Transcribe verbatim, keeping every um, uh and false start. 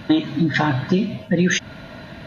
Infatti riuscì